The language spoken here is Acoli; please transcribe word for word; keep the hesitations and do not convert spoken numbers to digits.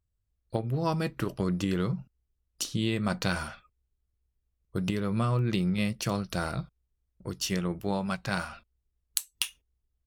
Obwo me tuko odilo tye matar. Odilo ma olinge col tar ocelo obwo matar.